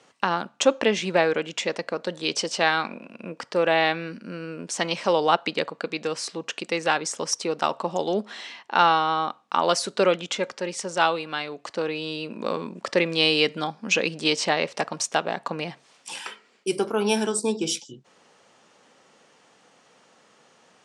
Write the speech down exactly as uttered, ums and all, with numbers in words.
A čo prežívajú rodičia takéhoto dieťaťa, ktoré sa nechalo lapiť ako keby do slučky tej závislosti od alkoholu, a, ale sú to rodičia, ktorí sa zaujímajú, ktorí, ktorým nie je jedno, že ich dieťa je v takom stave, akom je. Je to pro ně hrozně těžký.